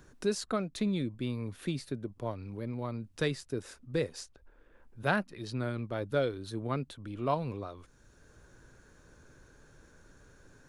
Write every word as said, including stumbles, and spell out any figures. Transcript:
discontinue being feasted upon when one tasteth best. That is known by those who want to be long loved.